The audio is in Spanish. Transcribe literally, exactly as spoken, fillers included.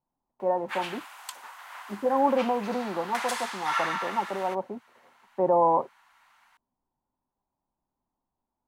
que era de zombies. Hicieron un remake gringo, no creo que es una cuarentena, creo algo así, pero